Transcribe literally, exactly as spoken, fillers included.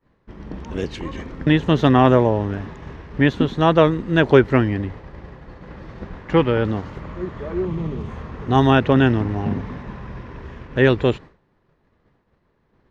već viđeno. Nismo se nadali ovome. Mi smo se nadali nekoj promjeni. Čudo jedno. Nama je to nenormalno. A je li to